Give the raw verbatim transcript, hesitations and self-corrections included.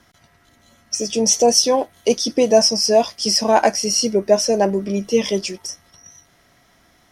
C'est une station équipée d'ascenseurs qui sera accessible aux personnes à mobilité réduite.